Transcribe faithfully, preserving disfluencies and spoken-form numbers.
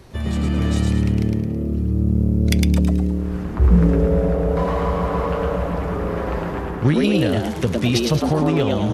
Rena, the Beast from Corleone.